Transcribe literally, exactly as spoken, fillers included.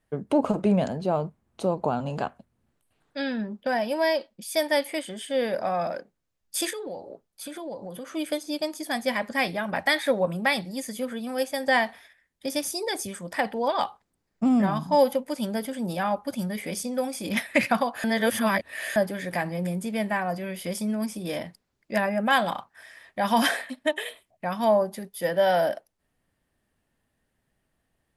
不可避免的就要做管理岗。嗯，对，因为现在确实是，呃，其实我其实我我做数据分析跟计算机还不太一样吧，但是我明白你的意思，就是因为现在这些新的技术太多了，然嗯，后就不停的就是你要不停的学新东西，然后那种时候还那就是感觉年纪变大了，就是学新东西也越来越慢了，然后然后就觉得